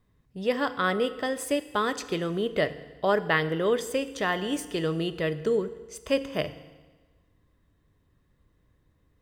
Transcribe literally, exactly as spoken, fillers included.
यह आनेकल से पाँच किलोमीटर और बैंगलोर से चालीस किलोमीटर दूर स्थित है।